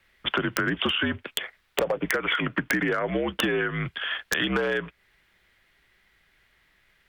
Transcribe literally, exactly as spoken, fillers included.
Αυτή περίπτωση. Πραγματικά τα συλληπιτήριά μου και είναι